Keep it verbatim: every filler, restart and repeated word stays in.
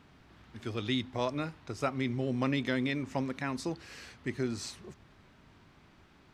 If you're the lead partner, does that mean more money going in from the council? Because